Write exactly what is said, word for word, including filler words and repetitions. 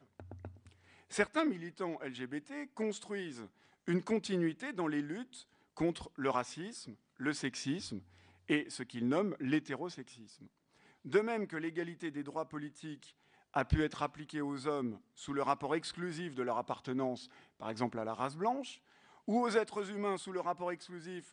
Certains militants L G B T construisent une continuité dans les luttes contre le racisme, le sexisme et ce qu'ils nomment l'hétérosexisme. De même que l'égalité des droits politiques a pu être appliquée aux hommes sous le rapport exclusif de leur appartenance, par exemple à la race blanche, ou aux êtres humains sous le rapport exclusif